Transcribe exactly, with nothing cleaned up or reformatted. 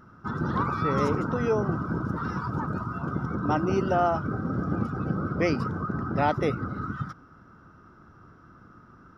Kasi ito yung Manila Bay dati.